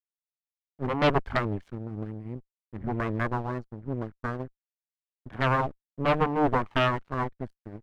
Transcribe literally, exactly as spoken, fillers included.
will never tell you truly my name, and who my mother was, and who my father, and how I never knew that far outside history,